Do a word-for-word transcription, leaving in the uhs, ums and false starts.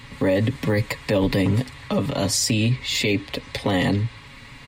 red brick building of a C-shaped plan.